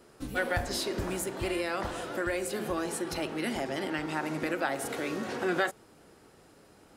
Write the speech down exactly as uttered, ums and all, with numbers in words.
We're about to shoot the music video for Raise Your Voice and Take Me to Heaven, and I'm having a bit of ice cream. I'm about